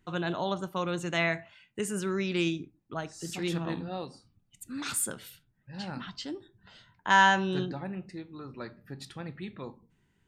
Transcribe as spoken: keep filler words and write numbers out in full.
and all of the photos are there. This is really like the Such dream a home. Big house. It's massive. Yeah. Can you imagine? Um, the dining table is like fits twenty people.